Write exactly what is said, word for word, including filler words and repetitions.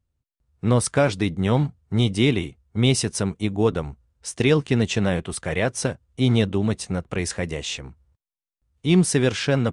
Но с каждым днем, неделей, месяцем и годом стрелки начинают ускоряться и не думать над происходящим. Им совершенно